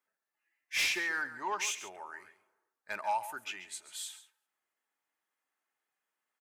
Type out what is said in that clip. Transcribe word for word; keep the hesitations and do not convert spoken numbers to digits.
Share your story and offer Jesus.